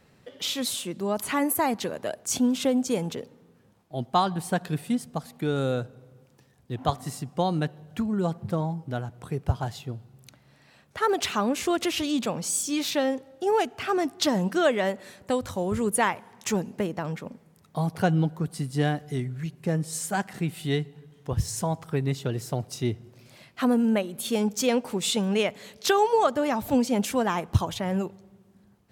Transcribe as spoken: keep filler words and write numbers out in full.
是许多参赛者的亲身见证。On parle de sacrifice parce que les participants mettent tout leur temps dans la préparation. 他们常说这是一种牺牲，因为他们整个人都投入在准备当中。Entraînement quotidien et week-end sacrifiés pour s'entraîner sur les sentiers. 他们每天艰苦训练，周末都要奉献出来跑山路。